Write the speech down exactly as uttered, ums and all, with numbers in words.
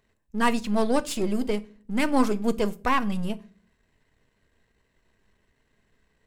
Навіть молодші люди не можуть бути впевнені,